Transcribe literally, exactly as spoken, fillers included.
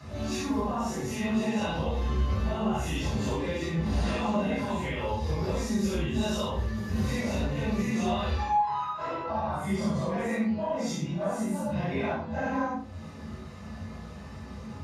超過八成資金車贊助，亞馬士重塑計算有限喺抗疲勞同改善睡眠質素，精神更精彩。亞馬士重塑計算幫你全面改善身體機能，得啦。